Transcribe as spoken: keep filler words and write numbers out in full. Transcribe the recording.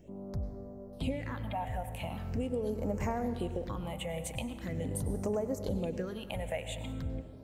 Here at Out and About Healthcare, we believe in empowering people on their journey to independence with the latest in mobility innovation.